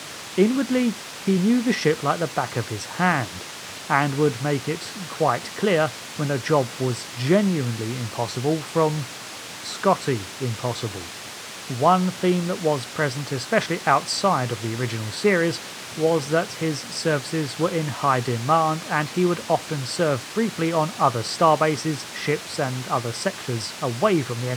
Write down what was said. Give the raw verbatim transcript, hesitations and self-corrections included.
Inwardly, he knew the ship like the back of his hand, and would make it quite clear when a job was genuinely impossible from Scotty impossible. One theme that was present, especially outside of the original series, was that his services were in high demand, and he would often serve briefly on other starbases, ships and other sectors away from the